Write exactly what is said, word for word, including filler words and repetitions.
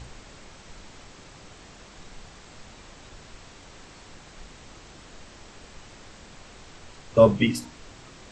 The Beast